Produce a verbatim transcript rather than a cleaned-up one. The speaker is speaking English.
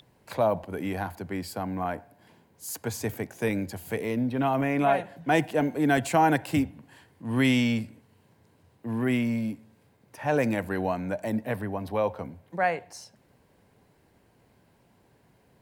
club that you have to be some like specific thing to fit in. Do you know what I mean? Like right. make um, you know, trying to keep re re telling everyone that everyone's welcome. Right.